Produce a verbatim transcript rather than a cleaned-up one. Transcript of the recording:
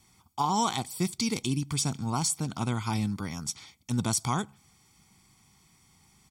All at fifty to eighty percent less than other high-end brands. And the best part?